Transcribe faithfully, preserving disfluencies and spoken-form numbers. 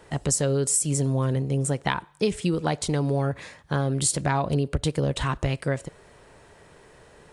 episodes, season one, and things like that. If you would like to know more um, just about any particular topic, or if